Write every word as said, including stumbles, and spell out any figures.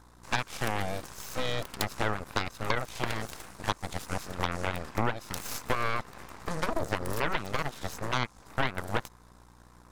actually see what's going fast motion, have to just listen to my voice and stop, and that is annoying, that is just not kind of what